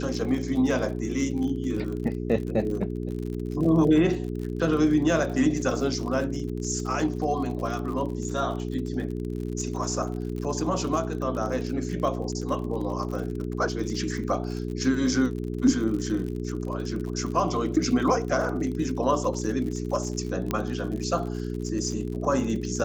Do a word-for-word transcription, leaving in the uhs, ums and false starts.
n'as jamais vu ni à la télé, ni... Euh, euh, oui, tu n'as jamais vu ni à la télé, ni dans un journal, ni ça a une forme incroyablement bizarre. Tu te dis, mais c'est quoi ça? Forcément, je marque un temps d'arrêt. Je ne fuis pas forcément. Bon, non, attends, pourquoi je vais dire que je ne fuis pas? Je, je, je, je, je, je, je, je prends du recul, je m'éloigne quand même, et puis je commence à observer, mais c'est quoi ce type d'animal? J'ai jamais vu ça. C'est, c'est, pourquoi il est bizarre?